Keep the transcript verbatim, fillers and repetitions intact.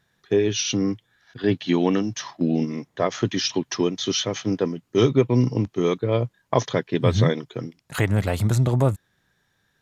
europäischen Regionen tun, dafür die Strukturen zu schaffen, damit Bürgerinnen und Bürger Auftraggeber mhm. sein können. Reden wir gleich ein bisschen drüber.